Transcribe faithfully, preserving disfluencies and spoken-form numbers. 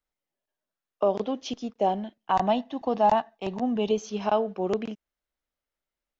Ordu txikitan amaituko da egun berezi hau borobiltzeko.